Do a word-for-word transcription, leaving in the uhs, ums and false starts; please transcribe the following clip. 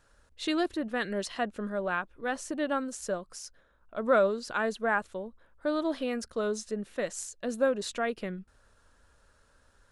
She lifted Ventnor's head from her lap, rested it on the silks, arose, eyes wrathful, her little hands closed in fists, as though to strike him.